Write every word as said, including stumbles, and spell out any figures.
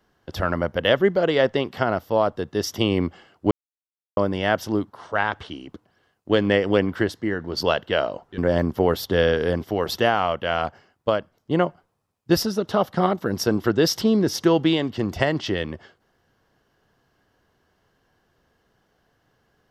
the tournament. But everybody, I think, kind of thought that this team would go in the absolute crap heap when they when Chris Beard was let go yeah. and forced uh, and forced out. Uh, but you know, this is a tough conference, and for this team to still be in contention.